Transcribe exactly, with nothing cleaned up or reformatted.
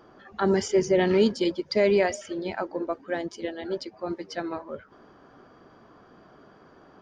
Amasezerano y'igihe gito yari yasinye agomba kurangirana n'igikombe cy'Amahoro.